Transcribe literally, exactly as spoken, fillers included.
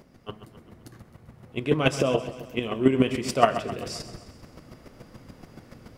and give myself, you know, a rudimentary start to this.